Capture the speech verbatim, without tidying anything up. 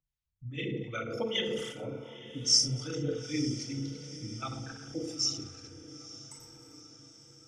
Mais pour la première fois, ils sont réservés aux équipes de marque professionnelles.